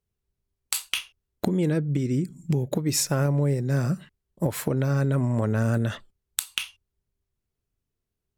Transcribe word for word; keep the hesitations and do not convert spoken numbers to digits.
kkumi na bbiri bw'okubisaamu ena ofuna ana mu munaana.